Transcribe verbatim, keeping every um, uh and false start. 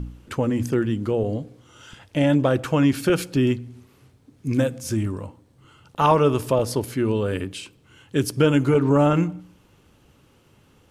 twenty thirty goal, and by twenty fifty, net zero, out of the fossil fuel age. It's been a good run.